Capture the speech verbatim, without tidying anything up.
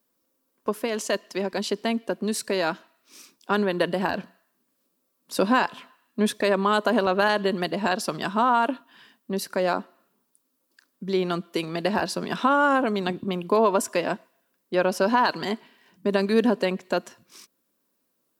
på fel sätt. Vi har kanske tänkt att nu ska jag använda det här så här. Nu ska jag mata hela världen med det här som jag har. Nu ska jag bli någonting med det här som jag har. Mina, min gåva ska jag göra så här med. Medan Gud har tänkt att